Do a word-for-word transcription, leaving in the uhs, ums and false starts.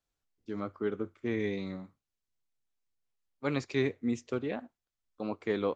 Yo me acuerdo que, bueno, es que mi historia, como que lo,